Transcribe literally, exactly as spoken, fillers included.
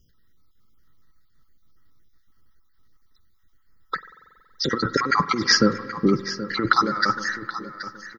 Sobre todo,